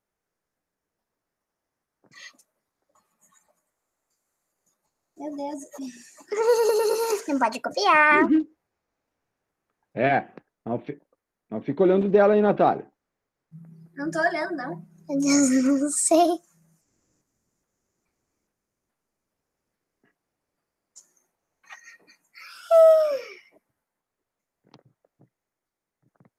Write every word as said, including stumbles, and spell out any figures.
Meu Deus. Não pode copiar. É. Não, fi... não fica olhando dela aí, Natália. Não tô olhando, não. Eu não sei.